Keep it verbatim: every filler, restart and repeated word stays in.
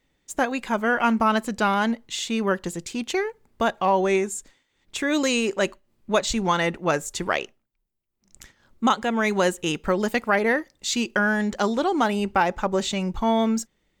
that we cover on Bonnets at Dawn, she worked as a teacher, but always truly like what she wanted was to write. Montgomery was a prolific writer. She earned a little money by publishing poems